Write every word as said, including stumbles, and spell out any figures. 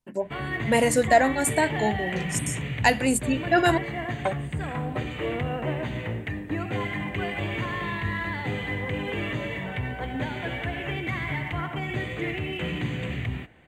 Me resultaron hasta cómodos. Al principio me molestaba.